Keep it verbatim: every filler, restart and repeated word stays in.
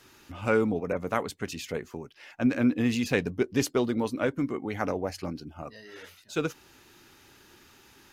home or whatever, that was pretty straightforward. And and, and as you say, the, this building wasn't open, but we had our West London hub. Yeah, yeah, yeah, sure. So the